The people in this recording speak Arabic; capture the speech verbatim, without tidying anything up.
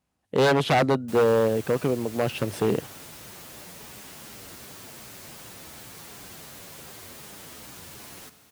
ايه يا باشا عدد آه، كواكب المجموعة الشمسية؟